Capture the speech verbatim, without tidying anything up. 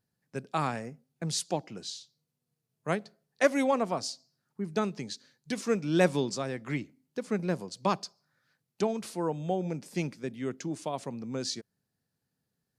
that I am spotless. Right? Every one of us, we've done things. Different levels, I agree. Different levels. But don't for a moment think that you're too far from the mercy.